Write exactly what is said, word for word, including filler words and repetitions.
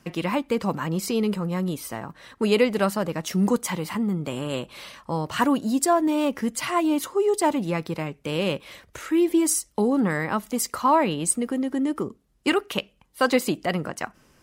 이야기를 할 때 더 많이 쓰이는 경향이 있어요. 뭐 예를 들어서 내가 중고차를 샀는데 어, 바로 이전에 그 차의 소유자를 이야기를 할 때 previous owner of this car is 누구누구누구 이렇게 써줄 수 있다는 거죠.